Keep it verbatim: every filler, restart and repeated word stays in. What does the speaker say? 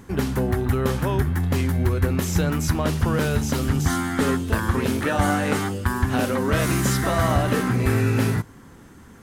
The boulder hoped he wouldn't sense my presence, but that green guy had already spotted me.